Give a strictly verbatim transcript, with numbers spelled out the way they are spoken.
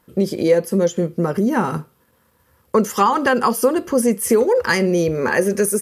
nicht eher zum Beispiel mit Maria? Und Frauen dann auch so eine Position einnehmen, also das ist